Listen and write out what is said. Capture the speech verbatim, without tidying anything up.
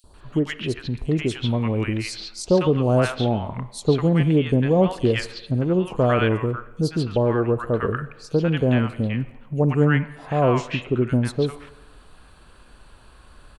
which, if contagious among ladies, seldom lasts long. So when he had been well kissed and a little cried over, Missus Bartle recovered, set him down again, wondering how she could have been so